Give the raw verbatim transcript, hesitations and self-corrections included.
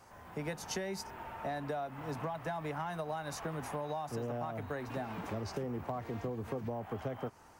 He gets chased and uh, is brought down behind the line of scrimmage for a loss as yeah. the pocket breaks down. Got to stay in the pocket and throw the football, protect the